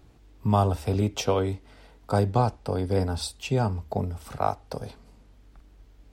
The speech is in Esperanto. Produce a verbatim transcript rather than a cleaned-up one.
Malfeliĉoj kaj batoj venas ĉiam kun fratoj.